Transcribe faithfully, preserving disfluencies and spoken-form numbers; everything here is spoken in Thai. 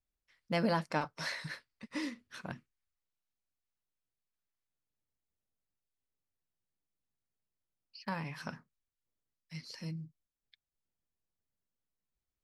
ได้เวลากลับค่ะใช่ค่ะแพทเทิร์น